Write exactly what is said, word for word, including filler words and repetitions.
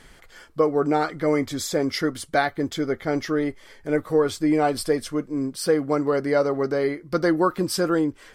but we're not going to send troops back into the country. And of course, the United States wouldn't say one way or the other where they, but they were considering